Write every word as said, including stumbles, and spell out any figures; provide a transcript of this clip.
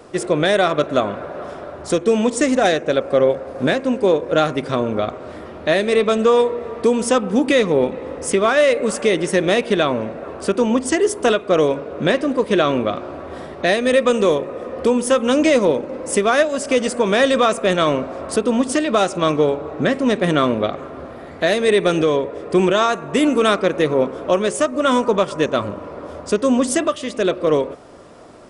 इसको मैं राह बतलाऊं, सो तुम मुझसे हिदायत तलब करो, मैं तुमको राह दिखाऊंगा। ऐ मेरे बंदो, तुम सब भूखे हो सिवाय उसके जिसे मैं खिलाऊं, सो तुम मुझसे रिज़्क़ तलब करो, मैं तुमको खिलाऊंगा। ऐ मेरे बंदो, तुम सब नंगे हो सिवाय उसके जिसको मैं लिबास पहनाऊं, सो तुम मुझसे लिबास मांगो, मैं तुम्हें पहनाऊंगा। ऐ मेरे बंदो, तुम रात दिन गुनाह करते हो और मैं सब गुनाहों को बख्श देता हूँ, सो तुम मुझसे बख्शिश तलब करो,